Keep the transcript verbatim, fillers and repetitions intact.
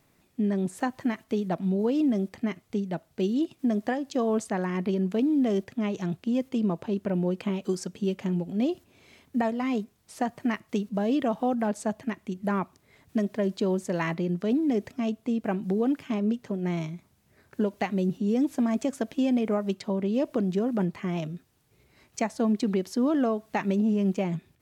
និងសិស្សថ្នាក់ទីដប់មួយនិងថ្នាក់ទីដប់ពីរនឹងត្រូវចូលសាលារៀនវិញនៅថ្ងៃអង្គារទីម្ភៃប្រាំមួយខែឧសភាខាងមុខនេះដោយឡែកសិស្សថ្នាក់ទីបីរហូតដល់សិស្សថ្នាក់ទីដប់នឹងត្រូវចូលសាលារៀនវិញនៅថ្ងៃទីប្រាំបួនខែមិថុនាលោកតាមេងហៀងសមាជិកសភានៃរដ្ឋ Victoria ពន្យល់បន្ថែមចាសសូមជម្រាបសួរលោកតាមេងហៀងចា